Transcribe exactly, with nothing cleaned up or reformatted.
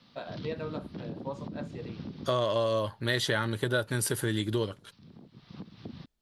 اللي هي دولة في في وسط آسيا دي. اه اه آه. ماشي يا عم، كده اتنين صفر ليك، دورك.